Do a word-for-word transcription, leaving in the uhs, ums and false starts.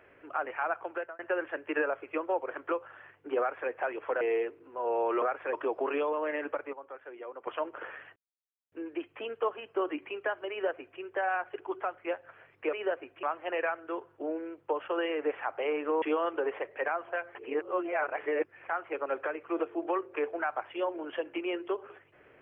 alejadas completamente del sentir de la afición, como por ejemplo llevarse al estadio fuera de, o lograrse lo que ocurrió en el partido contra el Sevilla. Bueno, pues son distintos hitos, distintas medidas, distintas circunstancias que van generando un pozo de desapego, de desesperanza, y eso ya de distancia con el Cádiz Club de Fútbol, que es una pasión, un sentimiento